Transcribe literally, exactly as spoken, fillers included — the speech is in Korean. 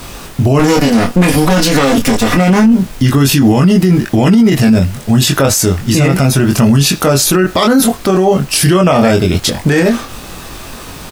뭘 해야 되냐? 근데 두 가지가 있겠죠. 하나는 이것이 원인이, 원인이 되는 온실가스, 이산화탄소를 비롯한 온실가스를 빠른 속도로 줄여나가야 되겠죠. 네.